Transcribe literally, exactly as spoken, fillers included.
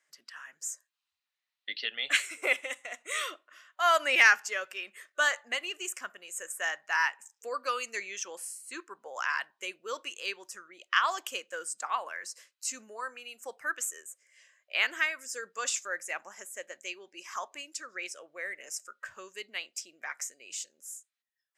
times. Are you kidding me? Only half joking. But many of these companies have said that foregoing their usual Super Bowl ad, they will be able to reallocate those dollars to more meaningful purposes. Anheuser-Busch, for example, has said that they will be helping to raise awareness for covid nineteen vaccinations.